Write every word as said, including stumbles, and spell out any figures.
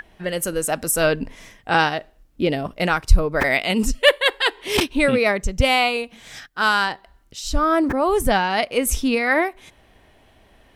minutes of this episode, uh, you know, in October. And here we are today. Uh, Sean Rosa is here.